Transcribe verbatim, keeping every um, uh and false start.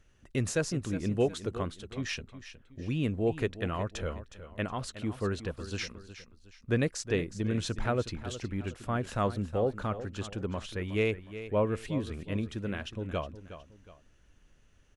incessantly invokes the Constitution. We invoke it in our turn and ask you for his deposition. The next day, the municipality distributed five thousand ball cartridges to the Marseillais while refusing any to the National Guard.